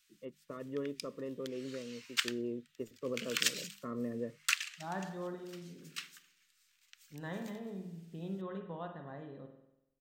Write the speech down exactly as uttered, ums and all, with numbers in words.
एक सात जोड़ी कपड़े तो ले ही जाएंगे क्योंकि किसको पता चलेगा सामने आ जाए। सात जोड़ी नहीं नहीं तीन जोड़ी बहुत है भाई।